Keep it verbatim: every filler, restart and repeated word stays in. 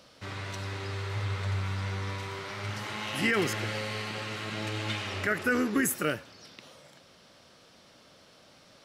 Девушка, как-то вы быстро.